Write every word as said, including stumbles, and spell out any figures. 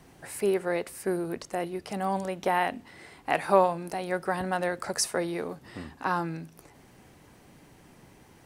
favorite food that you can only get at home, that your grandmother cooks for you. Mm. Um,